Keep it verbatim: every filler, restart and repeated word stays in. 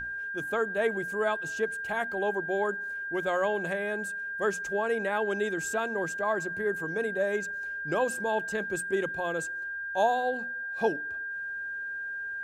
The third day we threw out the ship's tackle overboard with our own hands. Verse twenty, now when neither sun nor stars appeared for many days, no small tempest beat upon us, all hope